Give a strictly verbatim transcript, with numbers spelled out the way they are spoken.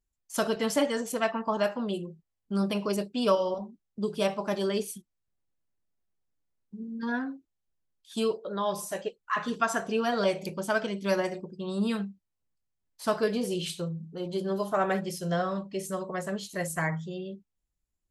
Só que eu tenho certeza que você vai concordar comigo. Não tem coisa pior do que a época de eleição. Na- Que o, nossa, aqui, aqui passa trio elétrico. Sabe aquele trio elétrico pequenininho? Só que eu desisto. Eu digo, não vou falar mais disso, não, porque senão eu vou começar a me estressar aqui.